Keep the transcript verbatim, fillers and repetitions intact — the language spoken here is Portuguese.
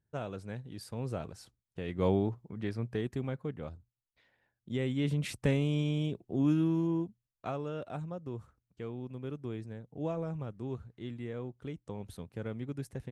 alas, né? Isso são os alas. Que é igual o, o Jason Tatum e o Michael Jordan. E aí a gente tem o ala armador, que é o número dois, né? O ala armador, ele é o Klay Thompson, que era amigo do Stephen